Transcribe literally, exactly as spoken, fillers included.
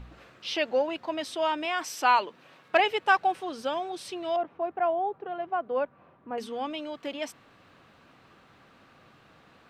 chegou e começou a ameaçá-lo. Para evitar confusão, o senhor foi para outro elevador, mas o homem o teria